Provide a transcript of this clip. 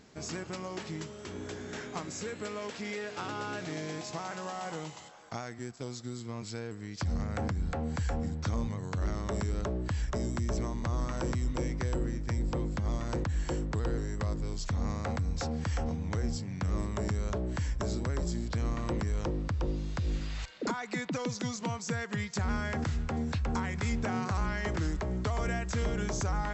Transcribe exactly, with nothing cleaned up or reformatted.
I'm sipping low key. I'm sipping low key at Onyx, find a rider. I get those goosebumps every time, yeah. You come around, yeah. You ease my mind, you make everything feel fine. Worry about those comments, I'm way too numb, yeah. It's way too dumb, yeah. I get those goosebumps every time. I need the Heimlich, throw that to the side.